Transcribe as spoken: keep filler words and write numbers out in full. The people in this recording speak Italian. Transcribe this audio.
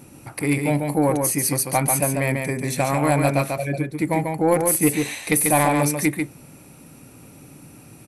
Che i concorsi sostanzialmente, diciamo, voi andate a fare tutti i concorsi che saranno scritti